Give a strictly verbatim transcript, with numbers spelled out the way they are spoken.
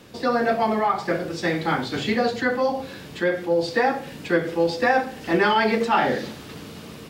Still end up on the rock step at the same time. So she does triple, trip, full step, trip, full step, and now I get tired.